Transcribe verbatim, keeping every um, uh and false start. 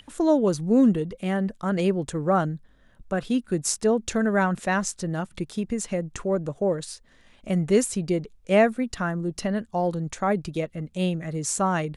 Buffalo was wounded and unable to run, but he could still turn around fast enough to keep his head toward the horse, and this he did every time Lieutenant Alden tried to get an aim at his side.